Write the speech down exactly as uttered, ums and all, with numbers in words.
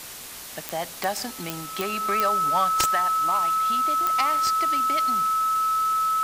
But that doesn't mean Gabriel wants that light. He didn't ask to be bitten.